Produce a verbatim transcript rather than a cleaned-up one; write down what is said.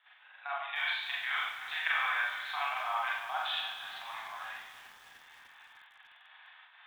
Now we do schedule, particularly as we saw in our last this morning already.